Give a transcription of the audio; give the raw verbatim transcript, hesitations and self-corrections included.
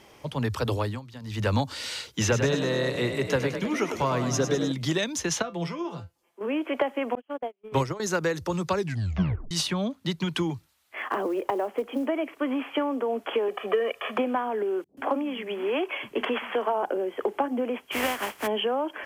On est près de Royan, bien évidemment. Isabelle, Isabelle est, est avec nous, je crois. Isabelle Guilhem, c'est ça? Bonjour. Oui, tout à fait. Bonjour, David. Bonjour, Isabelle. Pour nous parler d'une exposition, dites-nous tout. Ah oui, alors c'est une belle exposition donc euh, qui, de, qui démarre le premier juillet et qui sera euh, au parc de l'Estuaire à Saint-Georges